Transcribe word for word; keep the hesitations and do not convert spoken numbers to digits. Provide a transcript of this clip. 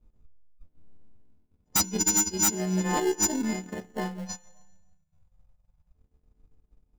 Тебе нравится моя красавица?